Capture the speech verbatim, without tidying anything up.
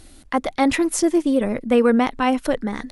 At the entrance to the theater, they were met by a footman.